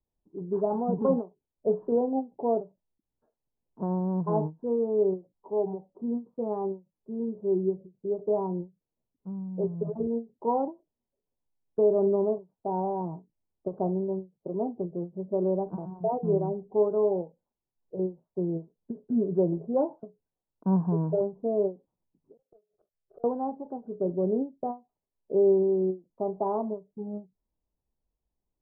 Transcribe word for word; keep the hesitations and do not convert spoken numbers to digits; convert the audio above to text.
Digamos, Ujú, bueno, estuve en un coro ujú, hace como quince años, quince diecisiete años. Estuve mm, en un coro, pero no me gustaba tocar ningún instrumento, entonces solo era cantar y era ujú, un coro este, religioso. ujú, Entonces, fue una época súper bonita, eh, cantábamos